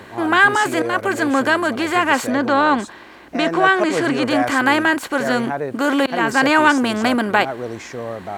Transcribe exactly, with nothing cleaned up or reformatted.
मा मा जेंनाफोरजों मोगा-मोगि जागासिनो दं बेखौ आंनि सोरगिदिं थानाय मानसिफोरजों गोरलै लाजानायाव आं मेंनाय मोनबाय।